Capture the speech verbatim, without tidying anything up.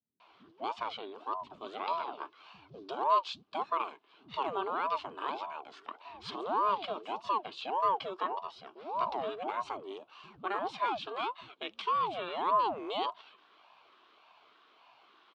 朝日に掘ってこじられたのが土日ってほら昼間のワイドショーないじゃないですか。その上今日月曜日新聞休刊日ですよ。だってウェブナーさんに俺あの最初ねきゅうじゅうよにんに